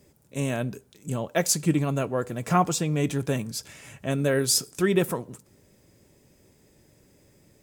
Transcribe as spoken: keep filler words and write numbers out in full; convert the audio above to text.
and, you know, executing on that work and accomplishing major things. And there's three different